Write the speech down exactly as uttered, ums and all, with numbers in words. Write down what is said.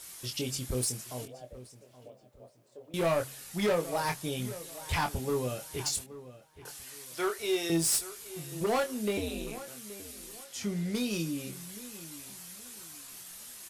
Is J T posting? Oh, so we are we are lacking Kapalua. There is one name to me